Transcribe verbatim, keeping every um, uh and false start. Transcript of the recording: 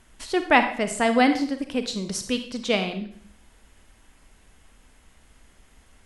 After breakfast, I went into the kitchen to speak to Jane.